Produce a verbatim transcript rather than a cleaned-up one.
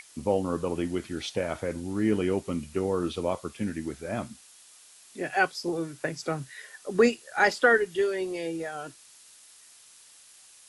vulnerability with your staff had really opened doors of opportunity with them. Yeah, absolutely. Thanks, Don. We I started doing a uh,